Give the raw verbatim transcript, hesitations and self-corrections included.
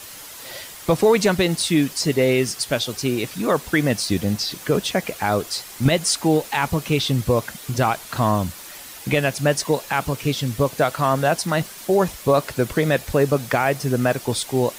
Before we jump into today's specialty, if you are a pre-med student, go check out med school application book dot com. Again, that's med school application book dot com. That's my fourth book, the Pre-Med Playbook Guide to the Medical School